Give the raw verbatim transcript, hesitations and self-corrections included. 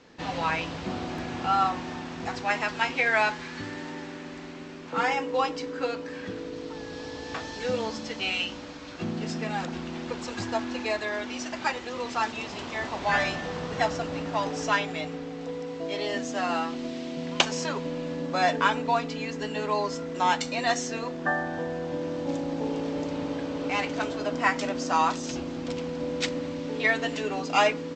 Hawaii. Um, that's why I have my hair up. I am going to cook noodles today. Just gonna put some stuff together. These are the kind of noodles I'm using here in Hawaii. We have something called saimin. It is uh, it's a soup, but I'm going to use the noodles not in a soup. And it comes with a packet of sauce. Here are the noodles. I